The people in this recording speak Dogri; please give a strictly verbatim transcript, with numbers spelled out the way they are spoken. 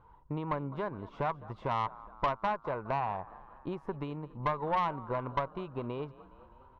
निमंजन शब्द चा पता चलता है इस दिन भगवान गणपति गणेश